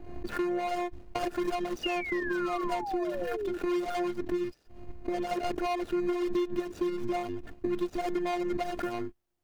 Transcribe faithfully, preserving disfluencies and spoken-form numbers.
For a while, I forgot myself and we ran about two and a half to three hours apiece. One night I promised we really did get things done. We just had them all in the background.